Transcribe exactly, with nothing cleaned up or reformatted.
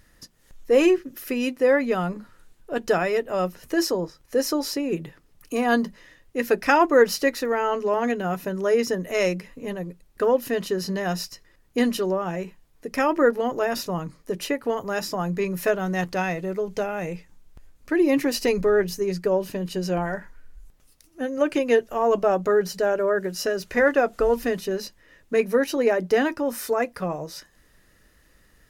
They feed their young a diet of thistle, thistle seed. And if a cowbird sticks around long enough and lays an egg in a goldfinch's nest in July, the cowbird won't last long. The chick won't last long being fed on that diet. It'll die. Pretty interesting birds these goldfinches are. And looking at all about birds dot org, it says paired up goldfinches make virtually identical flight calls.